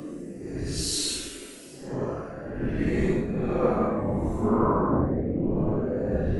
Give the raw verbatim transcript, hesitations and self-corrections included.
is fighting over what